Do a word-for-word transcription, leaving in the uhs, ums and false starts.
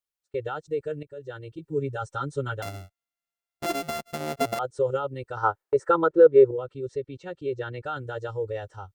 के दाज देकर निकल जाने की पूरी दास्तान सुना डाली। बाद सोहराब ने कहा, इसका मतलब ये हुआ कि उसे पीछा किए जाने का अंदाजा हो गया था।